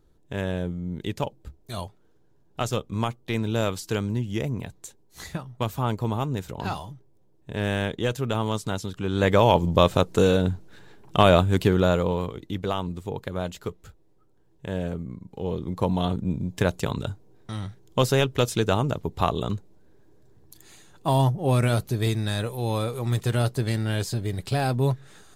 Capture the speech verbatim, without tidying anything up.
eh, i topp. Ja. Alltså Martin Lövström Nyänget. Ja. Var fan kommer han ifrån? Ja. Eh, jag trodde han var en sån här som skulle lägga av bara för att eh, ja, ja, hur kul är det och ibland få åka världscup eh, och komma trettionde. Mm. Och så helt plötsligt är han där på pallen. Ja, och Röte vinner, och om inte Röte vinner så vinner Kläbo.